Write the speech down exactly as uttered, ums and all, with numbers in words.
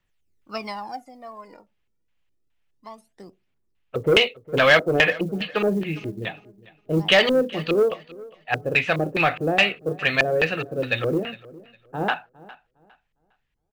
Bueno, vamos uno a uno. Vas tú. Ok, te la voy a poner un poquito más difícil. Mira. ¿En qué año del futuro aterriza Marty McFly por primera vez a los tres DeLorean? A.